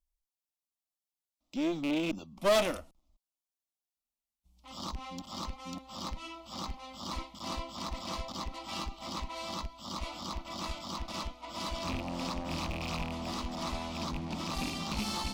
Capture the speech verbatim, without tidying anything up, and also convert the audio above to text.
Give me the butter.